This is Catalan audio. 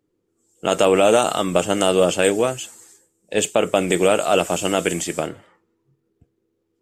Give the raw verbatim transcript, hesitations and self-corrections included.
La teulada, amb vessant a dues aigües, és perpendicular a la façana principal.